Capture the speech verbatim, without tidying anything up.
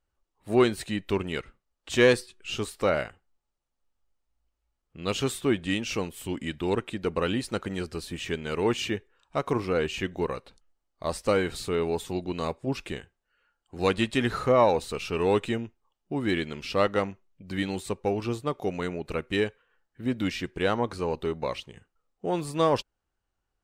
Воинский турнир. Часть шестая. На шестой день Шонсу и Дорки добрались наконец до священной рощи, окружающей город. Оставив своего слугу на опушке, владетель хаоса широким, уверенным шагом двинулся по уже знакомой ему тропе, ведущей прямо к Золотой башне. Он знал,